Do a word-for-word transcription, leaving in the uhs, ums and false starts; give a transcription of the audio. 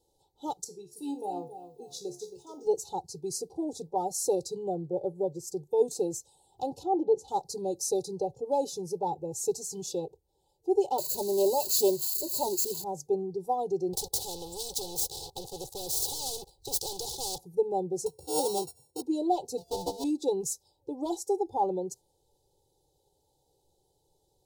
had to be female. Each list of candidates had to be supported by a certain number of registered voters, and candidates had to make certain declarations about their citizenship. For the upcoming election, the country has been divided into ten regions, and for the first time, just under half of the members of Parliament will be elected from the regions. The rest of the Parliament